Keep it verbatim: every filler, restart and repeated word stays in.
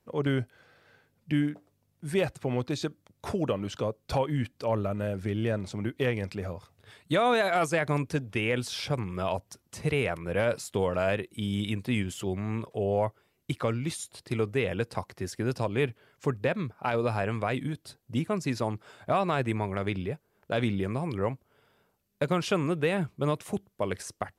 og du, du vet på en måte ikke hvordan du skal ta ut all denne viljen som du egentlig har. Ja, jeg, altså jeg kan til dels skjønne at trenere står der i intervjusonen og ikke har lyst til å dele taktiske detaljer. For dem er jo det her en vei ut. De kan si sånn, ja nei, de mangler vilje. Det er viljen det handler om. Jeg kan skjønne det, men at fotballeksperter